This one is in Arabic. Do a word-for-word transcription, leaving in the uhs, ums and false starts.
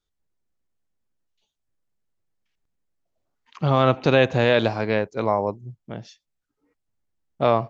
هو انا ابتدى يتهيأ لي حاجات، إيه العبط ده؟ ماشي. اه.